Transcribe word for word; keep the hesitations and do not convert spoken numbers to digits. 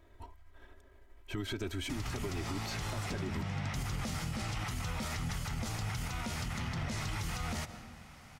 Je vous souhaite à tous une très bonne écoute. Installez-vous.